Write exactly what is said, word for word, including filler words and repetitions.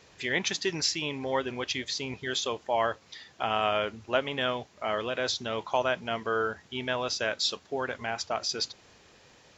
If you're interested in seeing more than what you've seen here so far, uh, let me know or let us know. Call that number, email us at support at mass dot systems.